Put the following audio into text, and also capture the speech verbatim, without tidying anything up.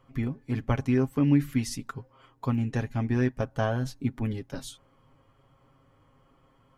El partido fue muy físico, con intercambio de patadas y puñetazos.